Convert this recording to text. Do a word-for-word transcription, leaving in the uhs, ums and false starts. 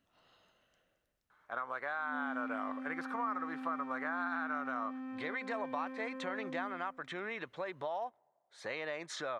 And I'm like, ah, I don't know. And he goes, come on, it'll be fun. I'm like, ah, I don't know. Gary Dell'Abate turning down an opportunity to play ball? Say it ain't so.